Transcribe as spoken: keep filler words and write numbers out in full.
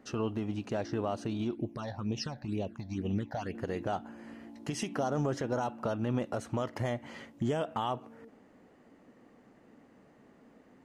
चलो देवी जी के आशीर्वाद से ये उपाय हमेशा के लिए आपके जीवन में कार्य करेगा। किसी कारणवश अगर आप करने में असमर्थ हैं या आप